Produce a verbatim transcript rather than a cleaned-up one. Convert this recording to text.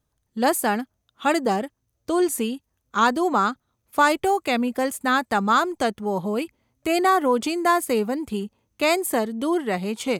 લસણ, હળદર, તુલસી, આદુમાં ફાયટોકેમિકલ્સના તમામ તત્ત્વો હોય તેના રોજિંદા સેવનથી કેન્સર દૂર રહે છે.